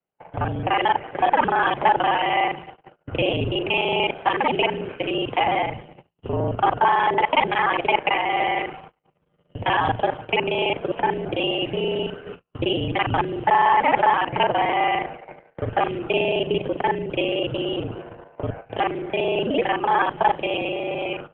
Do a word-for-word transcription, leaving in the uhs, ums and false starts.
माधव देहि में समलिम श्री है गोपालक नायक दासस्य में सुसंदेहि दीन मंदार राघव सुसंदेहि सुसंदेहि पुत्रं देहि रमापते।